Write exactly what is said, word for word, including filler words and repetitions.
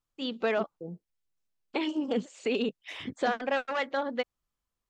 Sí, pero sí, son revueltos